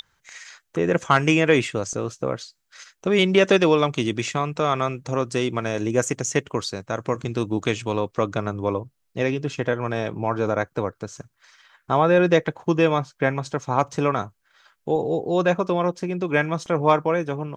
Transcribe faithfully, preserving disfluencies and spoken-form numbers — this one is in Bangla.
তো এদের ফান্ডিং এরও ইস্যু আছে, বুঝতে পারছো। তবে ইন্ডিয়াতে ওই যে বললাম কি, যে বিশ্বন্ত আনন্দ ধরো যেই মানে লিগাসিটা সেট করছে, তারপর কিন্তু গুকেশ বলো প্রজ্ঞানন্দ বলো, এরা কিন্তু সেটার মানে মর্যাদা রাখতে পারতেছে। আমাদের ওই যে একটা খুদে গ্র্যান্ড মাস্টার ফাহাদ ছিল না, ও ও ও দেখো তোমার হচ্ছে কিন্তু গ্র্যান্ড মাস্টার হওয়ার পরে যখন